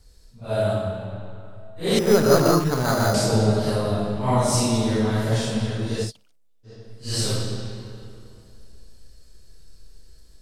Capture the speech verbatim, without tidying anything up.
But um, it was really good coming out of school until um, our senior year, my freshman year. We just, just